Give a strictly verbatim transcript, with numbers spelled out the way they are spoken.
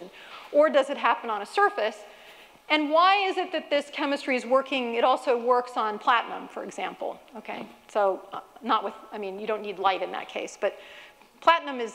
or does it happen on a surface? And why is it that this chemistry is working? It also works on platinum, for example, okay? So uh, not with, I mean, you don't need light in that case, but platinum is